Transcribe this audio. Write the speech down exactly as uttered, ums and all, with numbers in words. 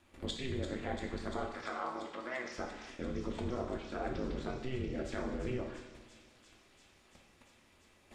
possibile, perché anche questa parte sarà molto densa, e lo dico fin d'ora, poi ci sarà Giorgio Santini, grazie a Dio.